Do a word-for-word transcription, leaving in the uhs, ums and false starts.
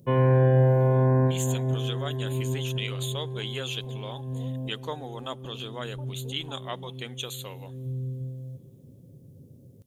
Місцем проживання фізичної особи є житло, в якому вона проживає постійно або тимчасово.